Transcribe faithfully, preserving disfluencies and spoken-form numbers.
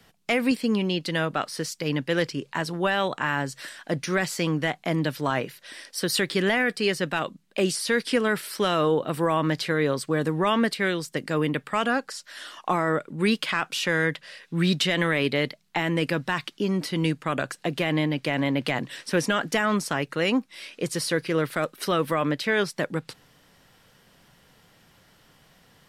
everything you need to know about sustainability, as well as addressing the end of life. So circularity is about a circular flow of raw materials, where the raw materials that go into products are recaptured, regenerated, and they go back into new products again and again and again. So it's not downcycling, it's a circular f- flow of raw materials that replace